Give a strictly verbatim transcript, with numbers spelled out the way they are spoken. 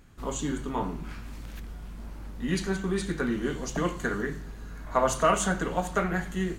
á síðustu mánuðum. Í íslensku viðskiptalífi og stjórnkerfi hafa starfshættir oftar en ekki